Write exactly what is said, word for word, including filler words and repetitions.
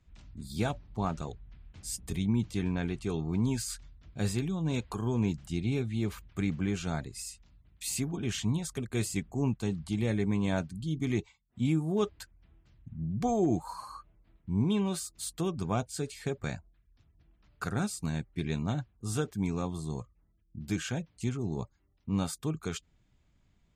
Я падал, стремительно летел вниз, а зеленые кроны деревьев приближались. Всего лишь несколько секунд отделяли меня от гибели, и вот... Бух! Минус сто двадцать хп. Красная пелена затмила взор. Дышать тяжело, настолько, что